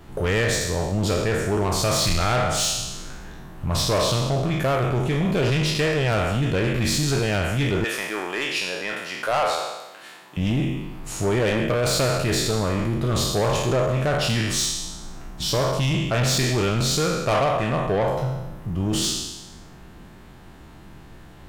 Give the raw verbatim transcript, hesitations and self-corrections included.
sequestro, alguns até foram assassinados. Uma situação complicada, porque muita gente quer ganhar vida, aí precisa ganhar vida, defender o leite, né, dentro de casa, e foi aí para essa questão aí do transporte por aplicativos. Só que a insegurança está batendo a porta dos